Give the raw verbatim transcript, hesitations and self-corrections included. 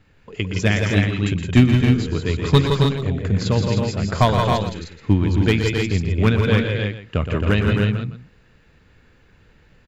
exactly to do this with a clinical and consulting psychologist who is based in Winnipeg, Doctor Raymond.